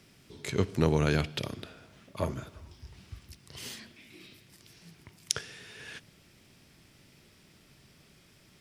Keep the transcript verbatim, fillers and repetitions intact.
och öppna våra hjärtan. Amen.